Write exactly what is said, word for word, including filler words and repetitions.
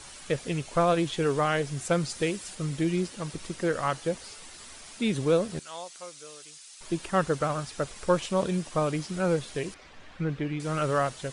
If inequality should arise in some states from duties on particular objects, these will, in all probability, be counterbalanced by proportional inequalities in other states from the duties on other objects.